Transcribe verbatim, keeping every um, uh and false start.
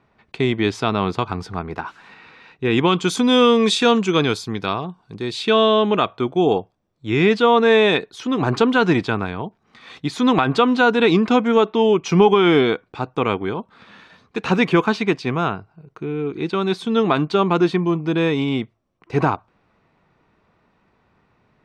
케이비에스 아나운서 강승화입니다. 예, 이번 주 수능 시험 주간이었습니다. 이제 시험을 앞두고 예전에 수능 만점자들 있잖아요. 이 수능 만점자들의 인터뷰가 또 주목을 받더라고요. 근데 다들 기억하시겠지만 그 예전에 수능 만점 받으신 분들의 이 대답